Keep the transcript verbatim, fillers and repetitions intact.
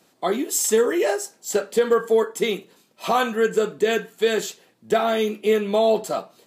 Are you serious? September fourteenth, hundreds of dead fish dying in Malta.